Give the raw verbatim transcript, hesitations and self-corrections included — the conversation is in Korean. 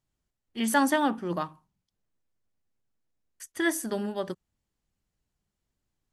일상생활 불가. 스트레스 너무 받아.